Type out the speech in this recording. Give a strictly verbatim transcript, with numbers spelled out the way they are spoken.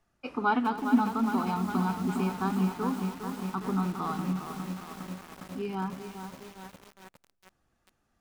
Eh, kemarin aku nonton kok yang Pengabdi Setan itu, aku nonton. Iya.